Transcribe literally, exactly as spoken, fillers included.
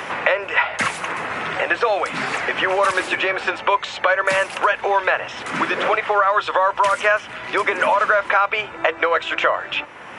And, and as always, if you order Mister Jameson's book, Spider-Man, Threat or Menace, within twenty-four hours of our broadcast, you'll get an autographed copy at no extra charge.